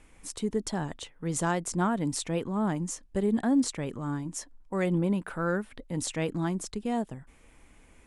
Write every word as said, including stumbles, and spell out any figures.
to the touch resides not in straight lines, but in unstraight lines, or in many curved and straight lines together.